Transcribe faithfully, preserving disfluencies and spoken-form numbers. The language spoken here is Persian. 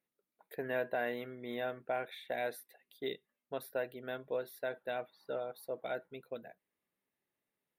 کنار در این میان بخشی است که مستقیما با سخت‌افزار صحبت می‌کند.